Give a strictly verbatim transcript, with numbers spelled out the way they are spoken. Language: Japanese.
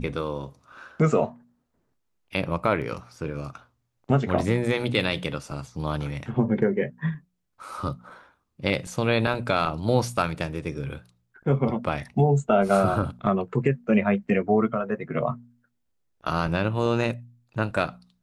けど、嘘？え、わかるよ、それは。俺マジか。全然見てないけどさ、そのアニメ。オッケーオッケえ、それなんか、モンスターみたいに出てくる。いっー。ぱい。モンスターが、あの、ポケットに入ってるボールから出てくるわ。ああ、なるほどね。なんか、